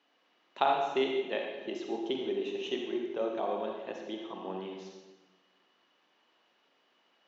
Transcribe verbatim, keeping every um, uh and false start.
Tan said that his working relationship with the government has been harmonious